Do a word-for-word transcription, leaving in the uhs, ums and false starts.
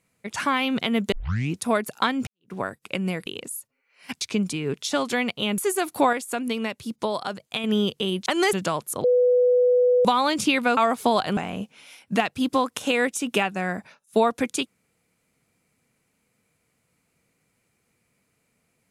their time and ability towards unpaid work in their days, which can do children. And this is, of course, something that people of any age and this adults volunteer vote powerful in a way that people care together for particular